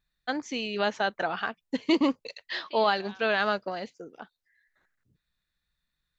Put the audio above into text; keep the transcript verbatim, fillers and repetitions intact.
si vas a trabajar o algún Ya. programa con estos, va.